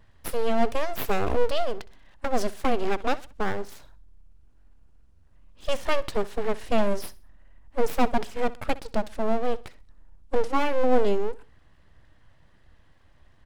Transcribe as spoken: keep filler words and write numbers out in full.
See you again, sir, indeed. I was afraid you had left Bath. He thanked her for her fears, and said that he had quitted it for a week, and the very morning